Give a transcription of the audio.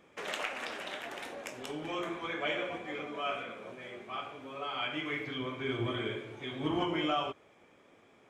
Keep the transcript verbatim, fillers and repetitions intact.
ஒவ்வொரு முறை வைரமுத்து எழுதுவார், உன்னை பார்க்கும் போதெல்லாம் அடி வயிற்றில் வந்து ஒரு உருவம் இல்லா